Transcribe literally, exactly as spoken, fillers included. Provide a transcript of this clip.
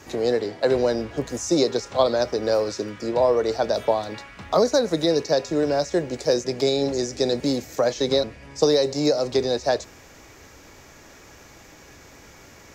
community. Everyone who can see it just automatically knows, and you already have that bond. I'm excited for getting the tattoo remastered because the game is going to be fresh again. So the idea of getting a tattoo